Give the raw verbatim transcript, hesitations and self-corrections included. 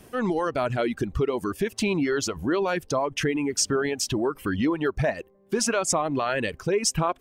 Learn more about how you can put over fifteen years of real-life dog training experience to work for you and your pet. Visit us online at clays top